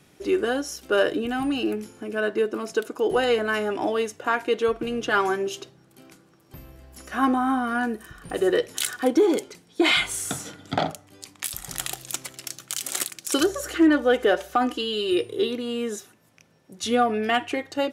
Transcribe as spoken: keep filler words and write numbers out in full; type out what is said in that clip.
do this, but you know me, I gotta do it the most difficult way, and I am always package opening challenged. Come on, I did it. I did it. Yes. So this is kind of like a funky eighties geometric type